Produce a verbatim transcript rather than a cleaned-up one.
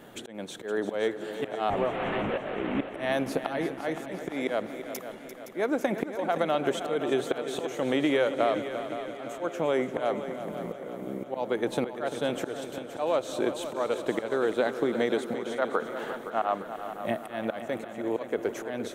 interesting and scary way. Um, and I, I think the, um, the other thing people haven't understood is that social media, um, unfortunately, um, while it's in the press interest to tell us it's brought us together, has actually made us more separate. Um, and, and I think if you look at the trends